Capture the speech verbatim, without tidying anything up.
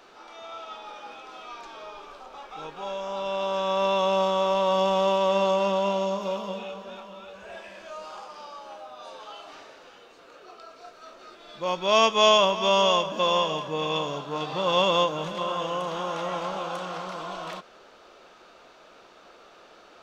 بابا بابا بابا بابا